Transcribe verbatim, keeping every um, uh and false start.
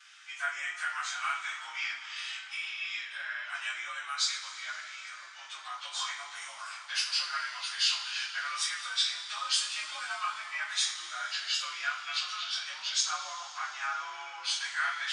Día Internacional del COVID y eh, añadió además que podría venir otro patógeno peor. Después hablaremos de eso. Pero lo cierto es que en todo este tiempo de la pandemia, que sin duda ha hecho historia, nosotros hemos estado acompañados de grandes